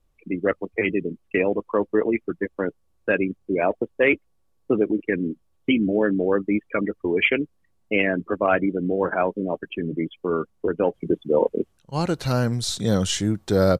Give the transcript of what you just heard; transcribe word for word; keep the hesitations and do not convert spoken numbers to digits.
can be replicated and scaled appropriately for different settings throughout the state so that we can see more and more of these come to fruition and provide even more housing opportunities for, for adults with disabilities. A lot of times, you know, shoot, uh,